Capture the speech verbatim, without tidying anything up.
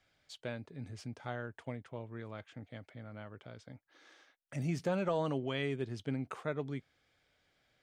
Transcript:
spent in his entire twenty twelve re-election campaign on advertising. And he's done it all in a way that has been incredibly